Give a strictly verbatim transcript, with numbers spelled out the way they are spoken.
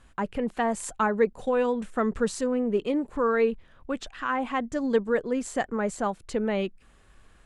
I confess I recoiled from pursuing the inquiry which I had deliberately set myself to make.